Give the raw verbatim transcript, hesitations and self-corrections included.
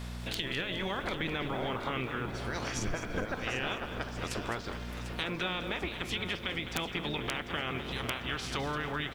Thank you. Yeah, you are going to be number one hundred. Really? Yeah. That's impressive. And uh, maybe if you could just maybe tell people a little background about your story, where you